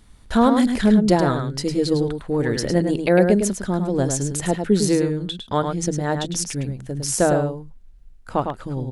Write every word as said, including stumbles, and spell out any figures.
Tom had come down to his old quarters, and in the arrogance of convalescence had presumed on his imagined strength, and so caught cold.